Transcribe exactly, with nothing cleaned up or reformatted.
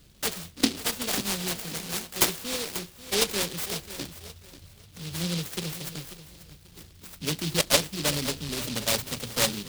Wirklich hier auch wieder eine lückenlose Beweisstücke vorliegen.